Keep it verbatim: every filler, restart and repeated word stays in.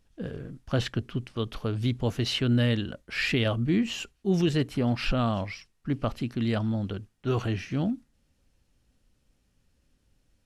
euh, presque toute votre vie professionnelle chez Airbus, où vous étiez en charge plus particulièrement de deux régions.